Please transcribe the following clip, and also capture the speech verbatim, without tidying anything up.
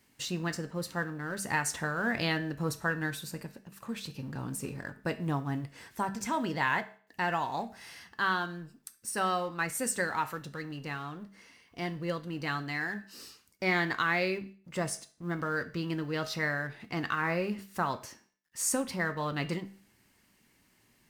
She went to the postpartum nurse, asked her, and the postpartum nurse was like, of, of course she can go and see her. But no one thought to tell me that at all. Um, so my sister offered to bring me down and wheeled me down there. And I just remember being in the wheelchair and I felt so terrible. And I didn't,